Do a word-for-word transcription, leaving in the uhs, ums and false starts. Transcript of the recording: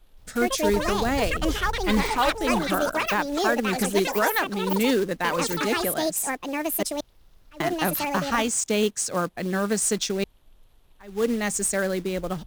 portrayed the way and helping her, that part of me, because the grown-up me knew that that was ridiculous. Or a nervous situation. Of a high stakes or a nervous situation, I wouldn't necessarily be able to